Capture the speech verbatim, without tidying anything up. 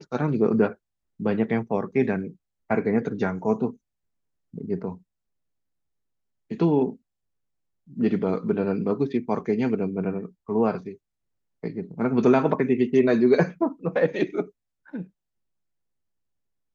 sekarang juga udah banyak yang four K dan harganya terjangkau tuh, gitu. Itu jadi beneran bagus sih, four K-nya benar-benar keluar sih, kayak gitu. Karena kebetulan aku pakai T V Cina juga. Itu.